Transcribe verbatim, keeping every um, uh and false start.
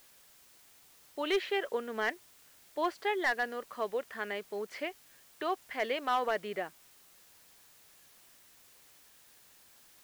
পুলিশের অনুমান, পোস্টার লাগানোর খবর থানায় পৌঁছে টোপ ফেলে মাওবাদীরা।